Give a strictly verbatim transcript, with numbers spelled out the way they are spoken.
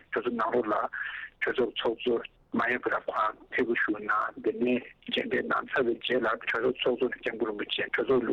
就是拿入了，就是操作买不了款，退不出拿的呢，简单难测的接了，就是操作的见不容易见，就是